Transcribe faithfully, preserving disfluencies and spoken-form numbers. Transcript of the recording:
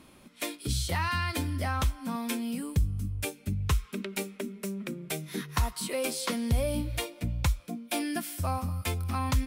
is shining down on you. I trace your name in the fog on